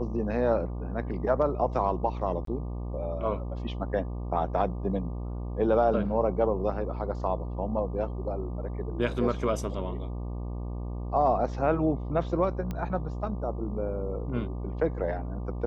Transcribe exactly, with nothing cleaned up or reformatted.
قصدي إن هي هناك الجبل قاطع على البحر على طول، آه. فمفيش مكان تع- تعدي منه الا بقى اللي من طيب ورا الجبل، وده هيبقى حاجه صعبه، فهم بياخدوا بقى المراكب اللي بياخدوا هي المركب اسهل طبعا. الصغيره. اه اه اسهل، وفي نفس الوقت إن احنا بنستمتع بال- مم. بالفكره، يعني انت